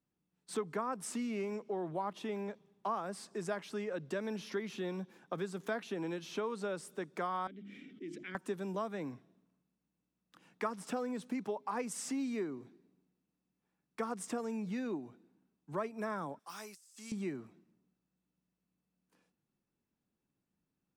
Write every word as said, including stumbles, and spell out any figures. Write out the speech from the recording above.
So God seeing or watching us is actually a demonstration of his affection, and it shows us that God is active and loving. God's telling his people, I see you. God's telling you right now, I see you.